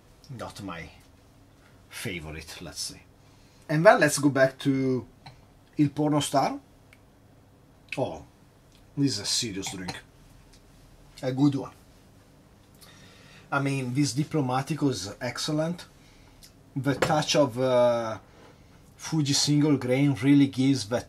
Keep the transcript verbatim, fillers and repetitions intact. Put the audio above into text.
not my favorite, let's say. And then let's go back to Il Pornostar. Oh, this is a serious drink. A good one. I mean, this Diplomatico is excellent. The touch of uh, Fuji single grain really gives that